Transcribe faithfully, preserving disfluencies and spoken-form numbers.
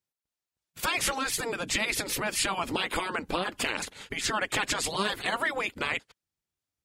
Thanks for listening to the Jason Smith Show with Mike Harmon podcast. Be sure to catch us live every weeknight